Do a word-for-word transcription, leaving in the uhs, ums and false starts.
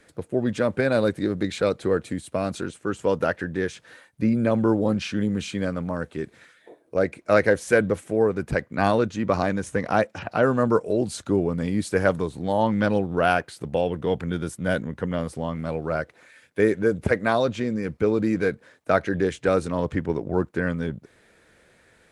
Before we jump in, I'd like to give a big shout out to our two sponsors. First of all, Doctor Dish, the number one shooting machine on the market. Like, like I've said before, the technology behind this thing, I, I remember old school when they used to have those long metal racks. The ball would go up into this net and would come down this long metal rack. They, the technology and the ability that Doctor Dish does and all the people that work there and the